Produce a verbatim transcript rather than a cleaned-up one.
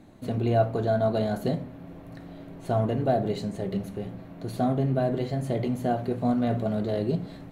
Simply आपको जाना होगा यहाँ से साउंड एंड वाइब्रेशन सेटिंग्स पे। तो साउंड एंड वाइब्रेशन सेटिंग्स से आपके फ़ोन में ओपन हो जाएगी।